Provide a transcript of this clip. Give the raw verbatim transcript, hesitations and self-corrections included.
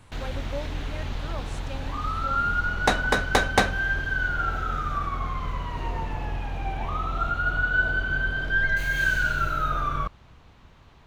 Why the golden-haired girl standing before me.